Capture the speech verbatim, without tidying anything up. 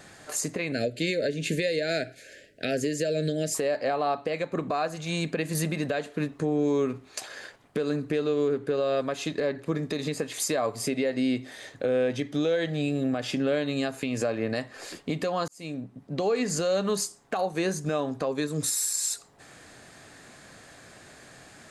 se treinar. O que a gente vê a I A, às vezes ela não acerta, ela pega por base de previsibilidade por, por pelo, pelo, pela machine, por inteligência artificial, que seria ali uh, deep learning, machine learning e afins ali, né? Então, assim, dois anos, talvez não, talvez uns